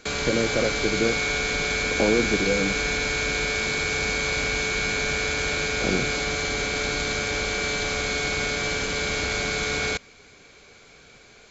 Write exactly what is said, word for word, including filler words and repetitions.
Temel karakteri de ağırdır yani. Hani